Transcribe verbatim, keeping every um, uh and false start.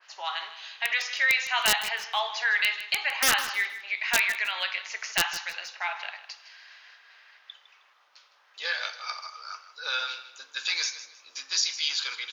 one. I'm just curious how that has altered, if, if it has, your, your, how you're going to look at success for this project. Yeah, uh, um, the, the thing is, this E P is going to be